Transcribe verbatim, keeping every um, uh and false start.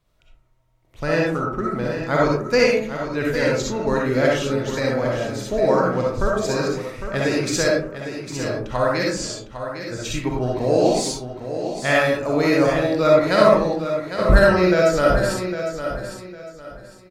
Plan for improvement. I would think that if you're at a school board, you actually understand what that is for, and what the purpose is, and that you set you know, targets, achievable goals, and a way to hold them accountable. Apparently, that's not.